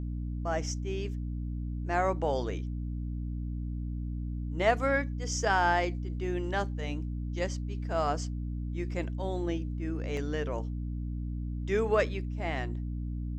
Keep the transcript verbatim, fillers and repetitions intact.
by Steve Maraboli. Never decide to do nothing just because you can only do a little. Do what you can.